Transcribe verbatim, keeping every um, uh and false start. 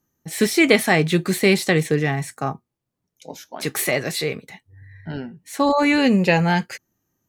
寿司でさえ熟成したりするじゃないですか。確かに。熟成寿司みたいな。うん。そういうんじゃなく